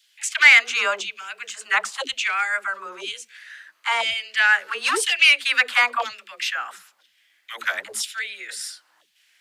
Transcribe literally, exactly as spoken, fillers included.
next to my N G O G mug, which is next to the jar of our movies. And uh, when you send me a Kiva, can't go on the bookshelf. Okay. It's for use.